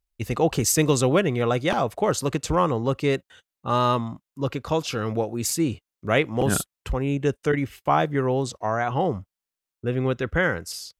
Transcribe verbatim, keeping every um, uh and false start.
you think, okay, singles are winning. You're like, yeah, of course. Look at Toronto. Look at um, look at culture and what we see, right? Most yeah. twenty to thirty-five year olds are at home living with their parents.